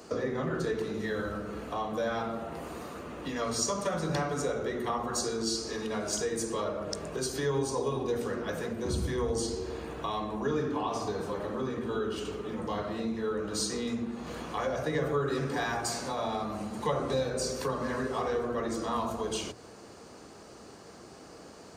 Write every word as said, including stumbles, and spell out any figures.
Big undertaking here um, that, you know, sometimes it happens at big conferences in the United States, but this feels a little different. I think this feels um, really positive. Like, I'm really encouraged, you know, by being here and just seeing. I, I think I've heard impact um, quite a bit from every out of everybody's mouth, which